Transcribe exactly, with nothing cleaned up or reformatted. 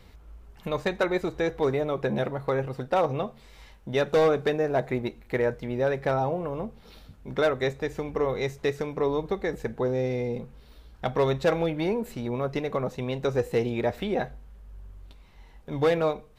No sé, tal vez ustedes podrían obtener mejores resultados, ¿no? Ya todo depende de la cre creatividad de cada uno, ¿no? Y claro que este es un pro este es un producto que se puede aprovechar muy bien si uno tiene conocimientos de serigrafía. Bueno,